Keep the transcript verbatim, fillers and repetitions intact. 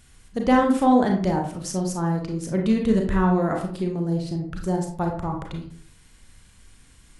The downfall and death of societies are due to the power of accumulation possessed by property.